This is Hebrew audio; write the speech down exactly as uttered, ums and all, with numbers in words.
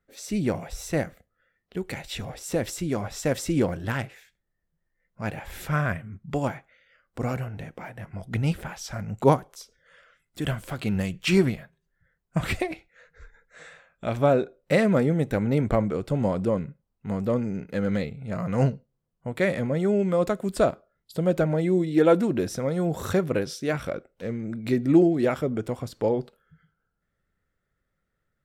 See yourself. Look at yourself. See yourself. See your life. What a fine boy brought on there by the magnificent gods. Dude, I'm fucking Nigerian. אוקיי? אבל הם היו מתאמנים פעם באותו מועדון. מועדון אם אם איי, יענו. אוקיי? הם היו מאותה קבוצה. זאת אומרת, הם היו ילדודס, הם היו חבר'ס יחד. הם גדלו יחד בתוך הספורט.